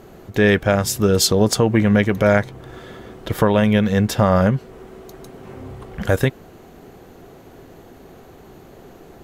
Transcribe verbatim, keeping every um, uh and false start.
day past this, so let's hope we can make it back to Ferlingen in time. I think